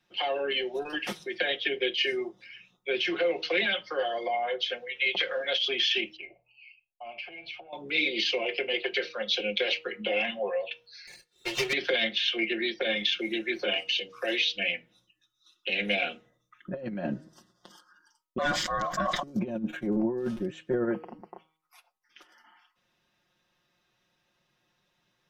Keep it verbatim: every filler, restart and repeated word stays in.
power of your word. We thank you that you that you have a plan for our lives, and we need to earnestly seek you. Uh, transform me so I can make a difference in a desperate and dying world. We give you thanks, we give you thanks, we give you thanks. In Christ's name, amen. Amen. Thank you again for your word, your spirit.